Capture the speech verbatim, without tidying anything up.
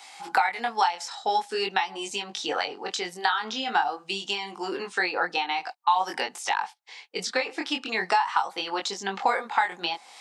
Garden of Life's Whole Food Magnesium Chelate, which is non-G M O, vegan, gluten-free, organic, all the good stuff. It's great for keeping your gut healthy, which is an important part of managing